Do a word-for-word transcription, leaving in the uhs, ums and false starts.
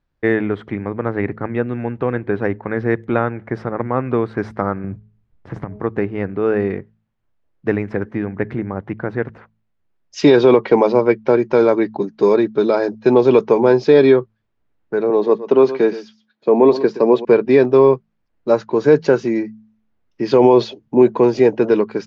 eh, los climas van a seguir cambiando un montón, entonces ahí con ese plan que están armando se están, se están protegiendo de, de la incertidumbre climática, ¿cierto? Sí, eso es lo que más afecta ahorita al agricultor y pues la gente no se lo toma en serio, pero nosotros que es- somos los que estamos perdiendo las cosechas y, y somos muy conscientes de lo que